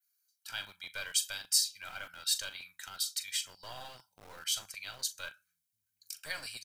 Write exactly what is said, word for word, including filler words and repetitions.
time would be better spent, you know, I don't know, studying constitutional law or something else, but apparently he